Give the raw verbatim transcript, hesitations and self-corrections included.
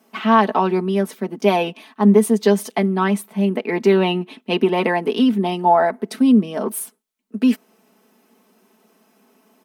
had all your meals for the day, and this is just a nice thing that you're doing maybe later in the evening or between meals. Before